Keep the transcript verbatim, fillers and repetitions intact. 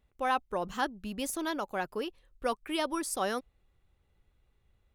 পৰা প্ৰভাৱ বিবেচনা নকৰাকৈ প্ৰক্ৰিয়াবোৰ স্বয়ং